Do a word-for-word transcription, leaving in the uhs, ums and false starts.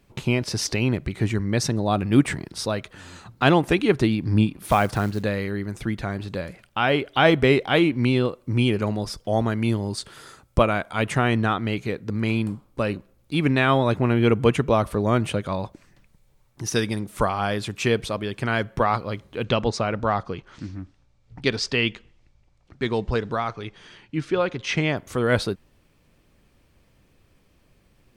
can't sustain it because you're missing a lot of nutrients. Like, I don't think you have to eat meat five times a day or even three times a day. I I ba- I eat meal meat at almost all my meals, but I, I try and not make it the main, like, even now, like when I go to Butcher Block for lunch, like I'll, instead of getting fries or chips, I'll be like, can I have bro- like a double side of broccoli? Mm-hmm. Get a steak, big old plate of broccoli. You feel like a champ for the rest of the